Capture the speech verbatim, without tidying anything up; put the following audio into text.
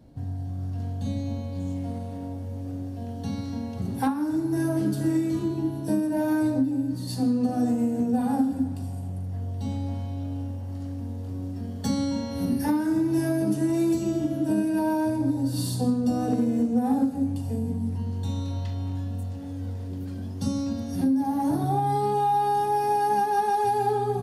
I never dreamed that I need somebody like you. And I never dreamed that I miss somebody like you. And I